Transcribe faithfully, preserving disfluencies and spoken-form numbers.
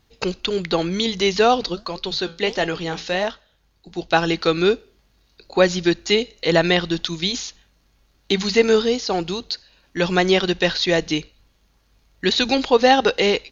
qu'on tombe dans mille désordres quand on se plaît à ne rien faire, ou pour parler comme eux, qu'oisiveté est la mère de tout vice, et vous aimerez sans doute leur manière de persuader. Le second proverbe est